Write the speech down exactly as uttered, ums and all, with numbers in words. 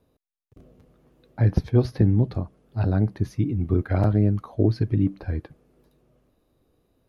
Als Fürstin-Mutter erlangte sie in Bulgarien große Beliebtheit.